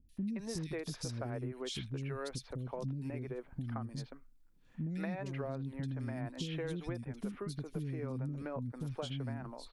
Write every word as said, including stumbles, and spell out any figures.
In this state of society, which the jurists have called negative communism, man draws near to man and shares with him the fruits of the field and the milk and the flesh of animals.